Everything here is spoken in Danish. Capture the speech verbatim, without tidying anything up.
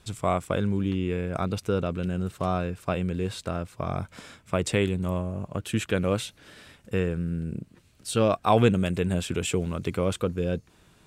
Altså fra, fra alle mulige øh, andre steder, der er blandt andet fra, øh, fra M L S, der er fra, fra Italien og, og Tyskland også. Øhm, så afventer man den her situation, og det kan også godt være, at